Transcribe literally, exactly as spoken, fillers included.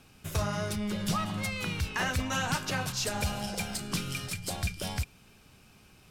Fun and the cha-cha.